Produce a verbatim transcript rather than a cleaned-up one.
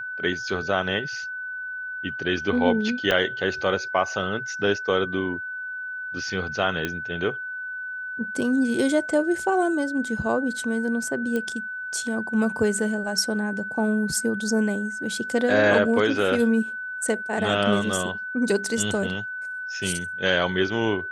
três do Senhor dos Anéis e três do Hobbit, Uhum. que a, que a história se passa antes da história do, do Senhor dos Anéis, entendeu? Entendi. Eu já até ouvi falar mesmo de Hobbit, mas eu não sabia que tinha alguma coisa relacionada com o Senhor dos Anéis. Eu achei que era É, algum outro pois é. filme separado Não, mesmo, assim, não. de outra história. Uhum. Sim, é, é o mesmo.